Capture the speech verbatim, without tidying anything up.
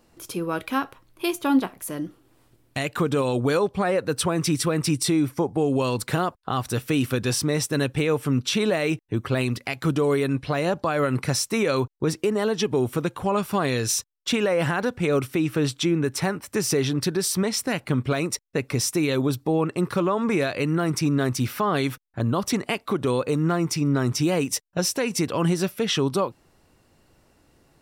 To World Cup, here's John Jackson. Ecuador will play at the twenty twenty-two Football World Cup after FIFA dismissed an appeal from Chile, who claimed Ecuadorian player Byron Castillo was ineligible for the qualifiers. Chile had appealed FIFA's June the tenth decision to dismiss their complaint that Castillo was born in Colombia in nineteen ninety-five and not in Ecuador in nineteen ninety-eight, as stated on his official document.